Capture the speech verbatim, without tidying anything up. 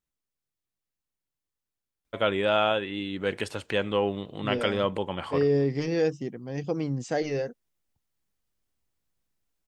la calidad y ver que estás pillando un- una calidad Ya. un poco mejor. Eh, ¿qué iba a decir? Me dijo mi insider